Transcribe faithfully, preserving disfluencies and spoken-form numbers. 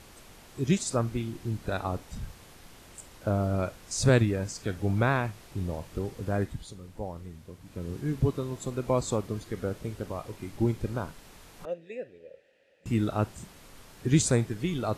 Ryssland vill inte att uh, Sverige ska gå med i NATO, och det här är typ som en varning. De skickar någon ubåt eller något sånt. Det är bara så att de ska börja tänka bara, okej, okay, gå inte med. Anledningen till att Ryssland inte vill att